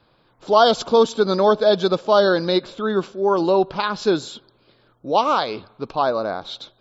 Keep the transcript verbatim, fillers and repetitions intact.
Fly us close to the north edge of the fire and make three or four low passes. Why? The pilot asked.